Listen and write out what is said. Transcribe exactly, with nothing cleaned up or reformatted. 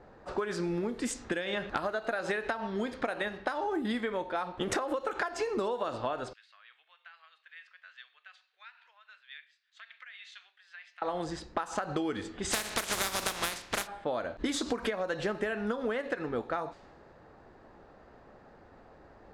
Cores muito estranhas. A roda traseira tá muito pra dentro. Tá horrível meu carro. Então eu vou trocar de novo as rodas, pessoal. Eu vou botar as rodas trezentos e cinquenta Z. Eu vou botar as quatro rodas verdes. Só que pra isso eu vou precisar instalar uns espaçadores, que servem pra jogar a roda mais pra fora. Isso porque a roda dianteira não entra no meu carro.